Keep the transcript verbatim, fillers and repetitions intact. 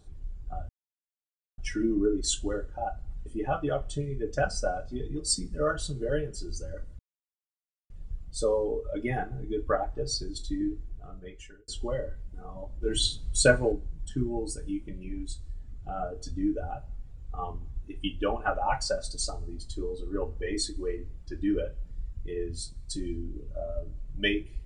uh, true, really square cut. If you have the opportunity to test that, you, you'll see there are some variances there. So again, a good practice is to uh, make sure it's square. Now, there's several tools that you can use uh, to do that. Um, if you don't have access to some of these tools, a real basic way to do it is to uh, make